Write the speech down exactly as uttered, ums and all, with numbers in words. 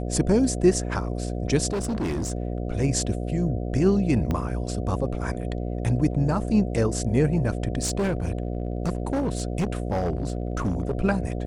Suppose this house, just as it is, placed a few billion miles above a planet and with nothing else near enough to disturb it, of course it falls to the planet.